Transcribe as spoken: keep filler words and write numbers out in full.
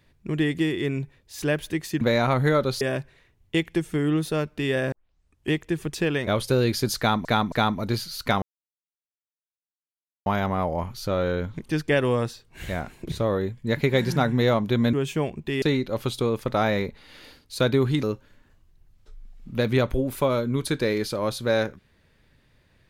Nu er det ikke en slapstick-situation. Hvad jeg har hørt, det er ægte følelser, det er ægte fortælling. Jeg har jo stadig ikke set skam, skam, skam, og det skammer jeg mig over. Så, øh... det skal du også. Ja, sorry. Jeg kan ikke rigtig snakke mere om det, men det er set og forstået for dig af, så er det jo helt, hvad vi har brug for nu til dags, og også hvad